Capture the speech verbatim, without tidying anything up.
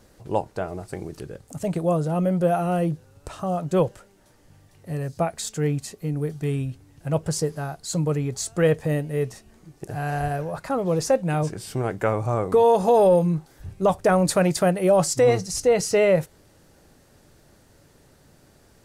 lockdown, I think we did it. I think it was. I remember I parked up at a back street in Whitby, and opposite that somebody had spray painted, yeah. uh, well, I can't remember what it said now. It's something like go home. Go home, lockdown twenty twenty, or stay, mm. stay safe.